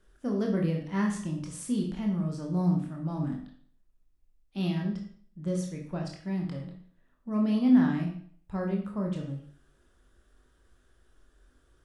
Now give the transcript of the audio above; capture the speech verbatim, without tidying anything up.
the liberty of asking to see Penrose alone for a moment. And, this request granted, Romaine and I parted cordially.